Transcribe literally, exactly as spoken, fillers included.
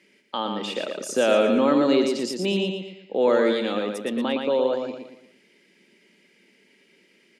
on the show. So normally it's just me, or, you know, it's been Michael.